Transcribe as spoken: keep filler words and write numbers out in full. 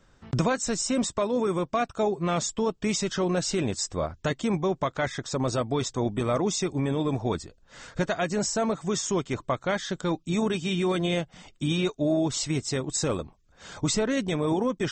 дваццаць сем з паловай выпадкаў на сто тысячаў насельніцтва. Такім быў паказчык самазабойства ў Беларусі ў мінулым годзе. Гэта адзін з самых высокіх паказчыкаў і ў рэгіёне, і ў свеце ў цэлым. У сярэднім Еўропе